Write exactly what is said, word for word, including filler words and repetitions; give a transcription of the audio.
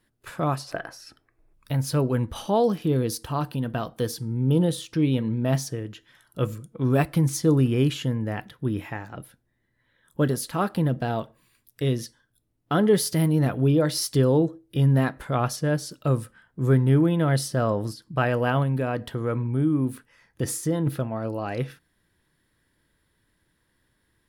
process. And so when Paul here is talking about this ministry and message of reconciliation that we have, what it's talking about is understanding that we are still in that process of renewing ourselves by allowing God to remove the sin from our life.